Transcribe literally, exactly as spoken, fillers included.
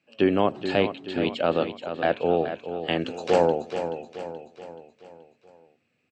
Do not take to each other at all, and quarrel.